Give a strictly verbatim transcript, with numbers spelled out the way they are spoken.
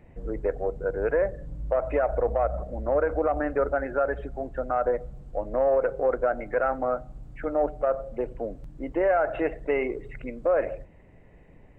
lui de hotărâre, va fi aprobat un nou regulament de organizare și funcționare, o nouă organigramă și un nou stat de funcție. Ideea acestei schimbări